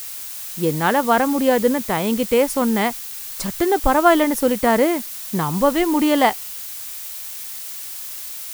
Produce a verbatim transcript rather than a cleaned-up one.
என்னால வர முடியாதுன்னு தயங்கிட்டே சொன்னேன். சட்டுன்னு பரவாயில்லன்னு சொல்லிட்டாரு. நம்பவே முடியல.